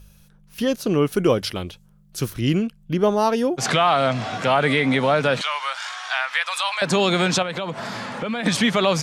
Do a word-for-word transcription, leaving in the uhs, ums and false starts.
vier zu null für Deutschland. Zufrieden, lieber Mario? Ist klar, ähm, gerade gegen Gibraltar. Ich glaube, äh, wir hätten uns auch mehr Tore gewünscht, aber ich glaube, wenn man den Spielverlauf